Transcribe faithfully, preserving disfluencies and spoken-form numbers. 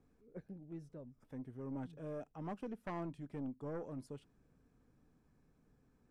wisdom. Thank you very much. Uh, I'm actually found you can go on social